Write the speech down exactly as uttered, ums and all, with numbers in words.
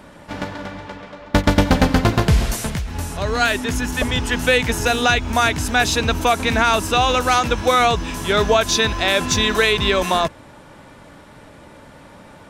Alright, this is Dimitri Vegas and Like Mike smashing the fucking house all around the world. You're watching F G Radio, mom.